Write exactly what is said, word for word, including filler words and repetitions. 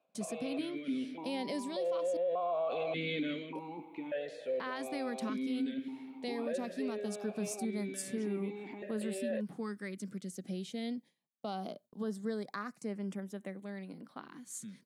participating, and it was really fascinating. As they were talking, they were talking about this group of students who was receiving poor grades in participation, but was really active in terms of their learning in class. Hmm.